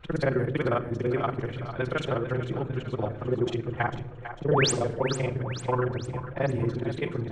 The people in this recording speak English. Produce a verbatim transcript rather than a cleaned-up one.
During his daily occupations, and especially during his old conditions of life, under which he had been happy. During his life, overcame and formed and he escaped from